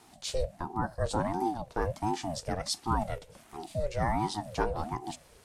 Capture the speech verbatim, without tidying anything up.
Cheap workers on illegal plantations get exploited, and huge areas of jungle get destroyed.